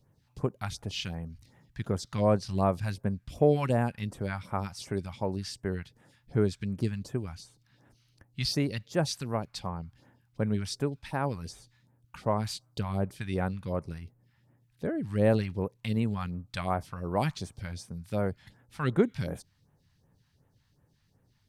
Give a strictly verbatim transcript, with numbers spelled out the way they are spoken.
put us to shame, because God's love has been poured out into our hearts through the Holy Spirit who has been given to us. You see, at just the right time, when we were still powerless, Christ died for the ungodly. Very rarely will anyone die for a righteous person, though for a good person,